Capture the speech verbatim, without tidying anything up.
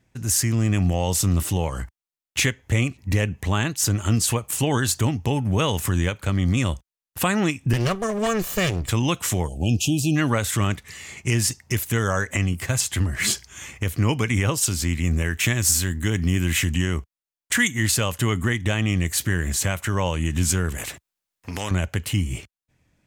The ceiling and walls and the floor. Chipped paint, dead plants, and unswept floors don't bode well for the upcoming meal. Finally, the number one thing to look for when choosing a restaurant is if there are any customers. If nobody else is eating there, chances are good neither should you. Treat yourself to a great dining experience. After all, you deserve it. Bon appétit.